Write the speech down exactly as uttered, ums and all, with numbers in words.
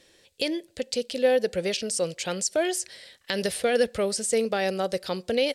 In particular, the provisions on transfers and the further processing by another company